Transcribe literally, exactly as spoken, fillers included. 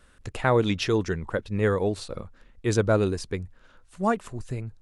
The cowardly children crept nearer also, Isabella lisping, "Frightful thing,